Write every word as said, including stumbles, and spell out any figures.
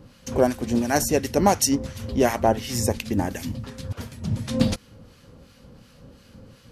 Shukrani kujiunga nasi hadi tamati ya habari hizi za kibinadamu.